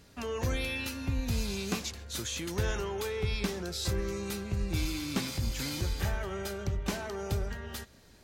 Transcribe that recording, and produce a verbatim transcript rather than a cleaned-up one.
Reach, so she ran away in her sleep.